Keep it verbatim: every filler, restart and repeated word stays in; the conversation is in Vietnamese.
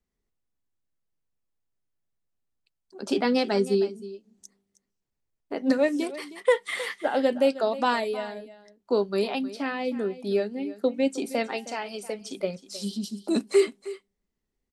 Chị đang nghe bài gì? Đố em biết. Dạo gần đây có bài uh, của mấy anh trai nổi tiếng ấy. Không biết chị xem anh trai hay xem chị đẹp.